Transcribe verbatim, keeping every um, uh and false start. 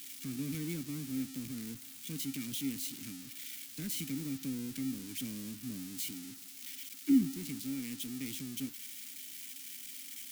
行到去呢個班房入到去，開始教書嘅時候，第一次感覺到咁無助、忘詞。之前所有嘢準備充足。